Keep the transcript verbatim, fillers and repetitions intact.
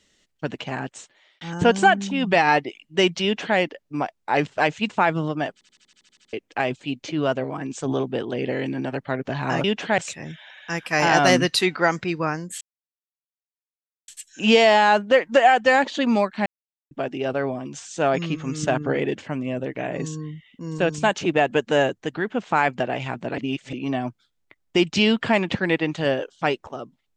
for the cats. Um, so it's not too bad. They do try to, my, I, I feed five of them at, I feed two other ones a little bit later in another part of the house. I do try. Okay. Okay. Um, Are they the two grumpy ones? Yeah, they're, they're, they're actually more kind of by the other ones. So I keep mm. them separated from the other guys. Mm. So it's not too bad. But the, the group of five that I have that I feed, you know, they do kind of turn it into Fight Club.